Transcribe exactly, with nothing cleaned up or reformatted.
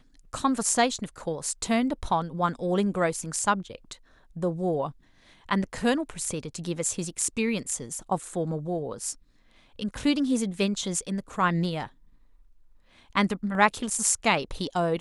Conversation, of course, turned upon one all-engrossing subject, the war, and the Colonel proceeded to give us his experiences of former wars, including his adventures in the Crimea, and the miraculous escape he owed